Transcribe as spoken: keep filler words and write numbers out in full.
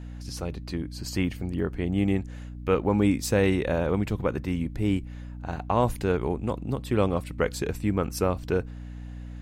decided to secede from the European Union. But when we say uh, when we talk about the D U P, uh, after or not not too long after Brexit, a few months after